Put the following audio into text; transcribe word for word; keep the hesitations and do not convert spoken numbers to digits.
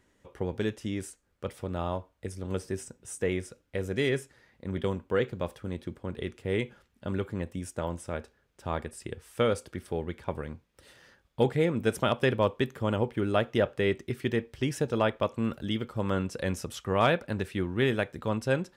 probabilities. But for now, as long as this stays as it is and we don't break above twenty-two point eight K, I'm looking at these downside targets here first before recovering. Okay, that's my update about Bitcoin. I hope you liked the update. If you did, please hit the like button, leave a comment and subscribe. And if you really like the content,